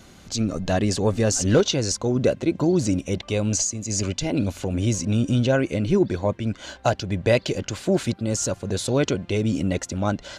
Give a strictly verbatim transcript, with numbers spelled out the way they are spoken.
That is obvious. Loche has scored three goals in eight games since he's returning from his knee injury, and he will be hoping uh, to be back uh, to full fitness uh, for the Soweto derby next month.